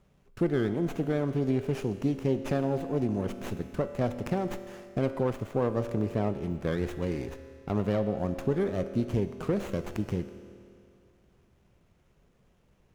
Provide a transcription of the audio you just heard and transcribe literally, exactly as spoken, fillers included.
Twitter and Instagram through the official Geekade channels or the more specific Tweetcast accounts, and of course the four of us can be found in various ways. I'm available on Twitter at GeekAdeChris, that's Geekade